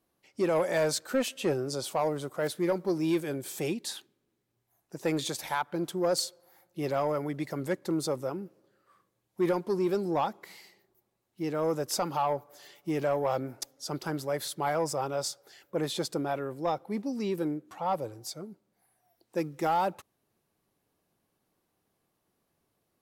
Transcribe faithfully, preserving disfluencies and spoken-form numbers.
You know, as Christians, as followers of Christ, we don't believe in fate, that things just happen to us, you know, and we become victims of them. We don't believe in luck, you know, that somehow, you know, um, sometimes life smiles on us, but it's just a matter of luck. We believe in providence, huh? That God